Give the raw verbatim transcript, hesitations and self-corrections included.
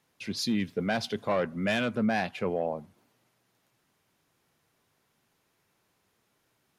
received the MasterCard Man of the Match award.